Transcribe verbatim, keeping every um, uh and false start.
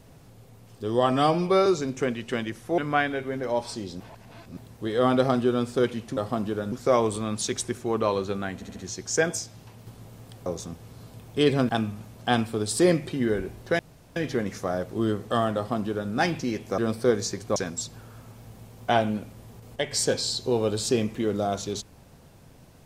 The raw numbers in twenty twenty-four, reminded we're in the off-season, we earned one hundred thirty-two thousand sixty-four dollars and ninety-six cents. eight hundred and, and for the same period, twenty twenty-five, we've earned one hundred ninety-eight thousand thirty-six dollars and excess over the same period last year.